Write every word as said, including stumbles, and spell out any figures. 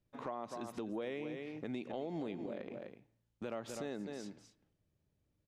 cross is the way and the only way that our sins